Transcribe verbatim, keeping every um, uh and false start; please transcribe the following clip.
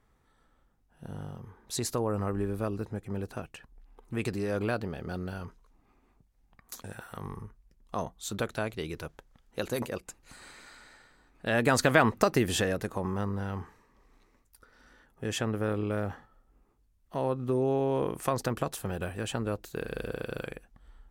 Eh, sista åren har det blivit väldigt mycket militärt. Vilket jag gläder mig, men eh, eh, ja, så dök det här kriget upp, helt enkelt. Eh, ganska väntat i och för sig att det kom, men eh, jag kände väl, eh, ja då fanns det en plats för mig där. Jag kände att eh,